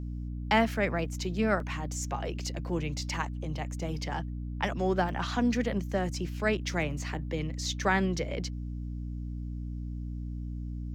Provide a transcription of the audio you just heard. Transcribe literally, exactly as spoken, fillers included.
Air freight rates to Europe had spiked, according to T A C Index data, and more than one hundred thirty freight trains had been stranded.